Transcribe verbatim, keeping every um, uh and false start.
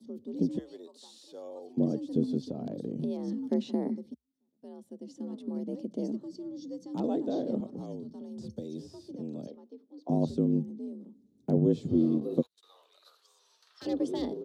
contributed so much to society. Yeah, for sure. But also there's so much more they could do. I like that how space and like awesome. I wish we one hundred percent.